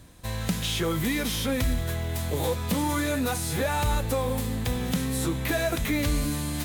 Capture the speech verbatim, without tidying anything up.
що віршик готує на свято цукерки.